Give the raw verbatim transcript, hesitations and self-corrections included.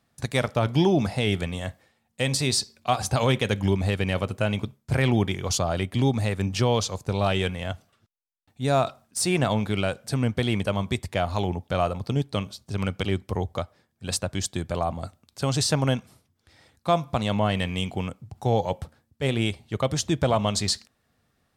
sitä kertaa Gloomhavenia. En siis a, sitä oikeaa Gloomhavenia, vaan tätä niinku preludiosaa, eli Gloomhaven Jaws of the Lionia. Ja siinä on kyllä semmoinen peli, mitä mä oon pitkään halunnut pelata, mutta nyt on semmoinen peliporukka, millä sitä pystyy pelaamaan. Se on siis semmoinen kampanjamainen niin kuin co-op-peli, joka pystyy pelaamaan siis